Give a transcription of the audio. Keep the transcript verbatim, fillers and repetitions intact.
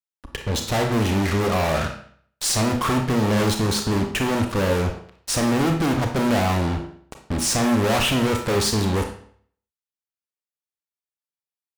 as tigers usually are, some creeping noiselessly to and fro, some leaping up and down, and some washing their faces with